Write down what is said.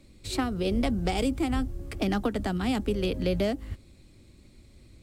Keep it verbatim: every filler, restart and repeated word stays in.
ෂා වෙන්න බැරි තැනක් එනකොට තමයි අපි ලෙඩ